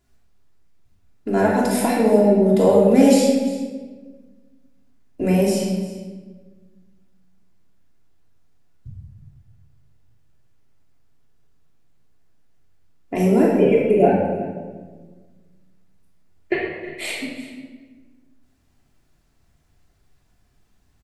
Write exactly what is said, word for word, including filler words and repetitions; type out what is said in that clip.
معاها تفاح وبرتقال، ماشي. ماشي. ايوه، ايه إيه بقى؟